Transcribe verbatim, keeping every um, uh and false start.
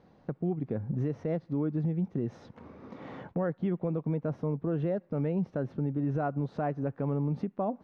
Pública, dezessete de oito de dois mil e vinte e três. Um arquivo com a documentação do projeto também está disponibilizado no site da Câmara Municipal.